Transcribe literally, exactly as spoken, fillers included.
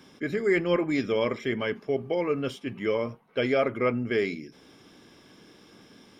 Beth yw enw'r wyddor lle mae pobl yn astudio daeargrynfeydd?